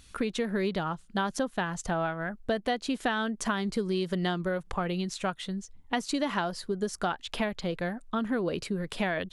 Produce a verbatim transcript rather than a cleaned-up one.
Kreacher hurried off, not so fast, however, but that she found time to leave a number of parting instructions as to the house with the Scotch caretaker on her way to her carriage.